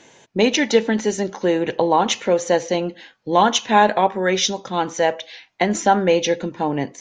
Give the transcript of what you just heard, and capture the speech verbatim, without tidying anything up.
Major differences include a launch processing, launch pad operational concept, and some major components.